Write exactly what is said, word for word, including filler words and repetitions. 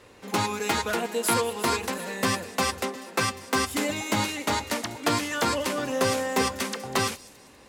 Cuore batte solo per te. Yeah.